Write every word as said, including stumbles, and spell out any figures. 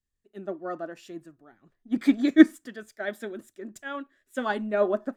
in the world that are shades of brown you could use to describe someone's skin tone, so I know what the